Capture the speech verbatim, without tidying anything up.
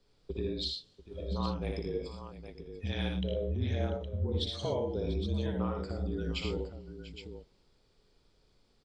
it is non-negative, and uh, we have what is called a linear non-congruent